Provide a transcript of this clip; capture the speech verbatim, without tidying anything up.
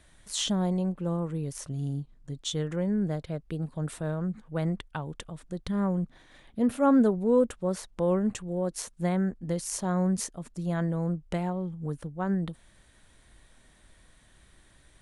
Shining gloriously, the children that had been confirmed went out of the town, and from the wood was borne towards them the sounds of the unknown bell with wonder.